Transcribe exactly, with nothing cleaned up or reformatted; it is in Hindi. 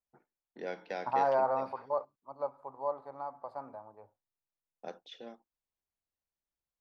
या क्या क्या हाँ यार, खेलते हमें हैं? फुटबॉल मतलब फुटबॉल खेलना पसंद है मुझे। अच्छा।